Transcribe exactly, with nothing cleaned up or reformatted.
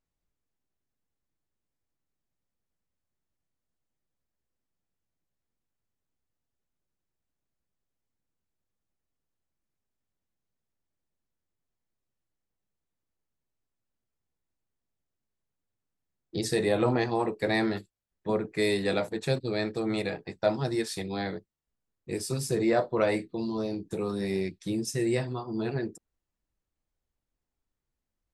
Y sería lo mejor, créeme, porque ya la fecha de tu evento, mira, estamos a diecinueve. Eso sería por ahí como dentro de quince días más o menos.